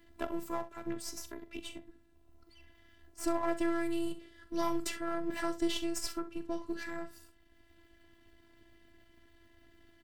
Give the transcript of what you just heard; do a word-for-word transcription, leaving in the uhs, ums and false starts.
the overall prognosis for the patient. So are there any long-term health issues for people who have